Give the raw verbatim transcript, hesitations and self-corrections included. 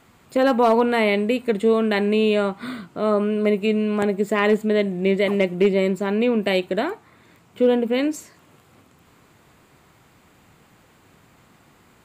చాలా బాగున్నాయండి. ఇక్కడ చూడండి అన్నీ మనకి మనకి శారీస్ మీద డిజైన్ నెక్ డిజైన్స్ అన్నీ ఉంటాయి ఇక్కడ చూడండి ఫ్రెండ్స్.